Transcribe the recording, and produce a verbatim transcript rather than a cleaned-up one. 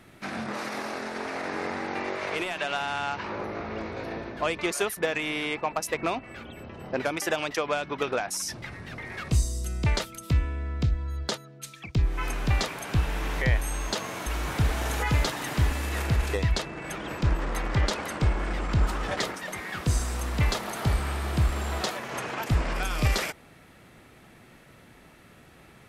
Ini adalah Oik Yusuf dari Kompas Tekno, dan kami sedang mencoba Google Glass. Oke. Oke.